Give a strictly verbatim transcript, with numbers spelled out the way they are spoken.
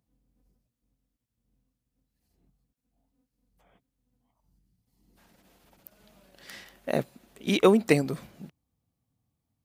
É, e eu entendo.